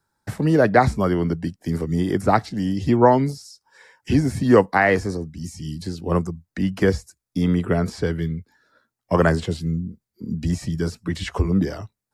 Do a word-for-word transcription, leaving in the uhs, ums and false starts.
For me, like, that's not even the big thing for me. It's actually, he runs, he's the C E O of I S S of B C, which is one of the biggest immigrant serving organizations in B C, that's British Columbia.